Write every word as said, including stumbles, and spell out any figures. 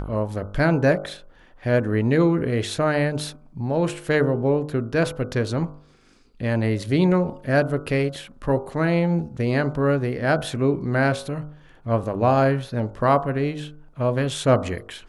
of Appendix had renewed a science most favorable to despotism, and his venal advocates proclaimed the emperor the absolute master of the lives and properties of his subjects.